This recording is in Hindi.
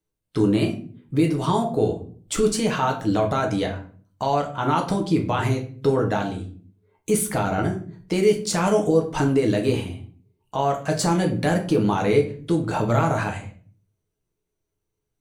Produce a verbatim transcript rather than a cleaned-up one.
तूने विधवाओं को छूछे हाथ लौटा दिया और अनाथों की बाहें तोड़ डाली। इस कारण तेरे चारों ओर फंदे लगे हैं और अचानक डर के मारे तू घबरा रहा है।